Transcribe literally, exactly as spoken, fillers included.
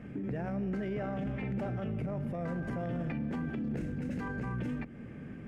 Down the yard, but I can't find time.